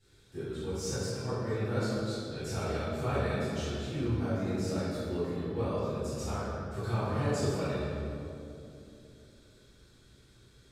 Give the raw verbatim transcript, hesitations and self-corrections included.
It was what sets apart great investors. At Yahoo Finance ensures you have the insight to look at your wealth in its entirety. For comprehensive financial